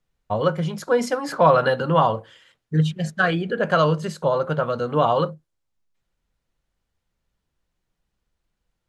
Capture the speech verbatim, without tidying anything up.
aula que a gente se conheceu em escola, né? Dando aula. Eu tinha saído daquela outra escola que eu tava dando aula.